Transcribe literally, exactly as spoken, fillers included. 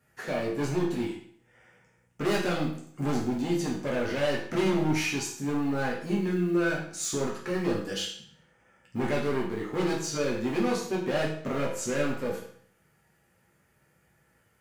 Дыхает изнутри. При этом возбудитель поражает преимущественно именно сорт Кавендиш, на который приходится девяносто пять процентов